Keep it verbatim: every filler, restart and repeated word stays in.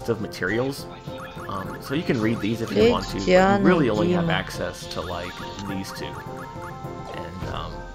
of materials. Um, so you can read these if you want to, but you really only have access to like these two. And um,